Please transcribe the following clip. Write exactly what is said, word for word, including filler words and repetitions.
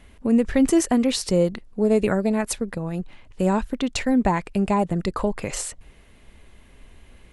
When the princes understood whither the Argonauts were going, they offered to turn back and guide them to Colchis.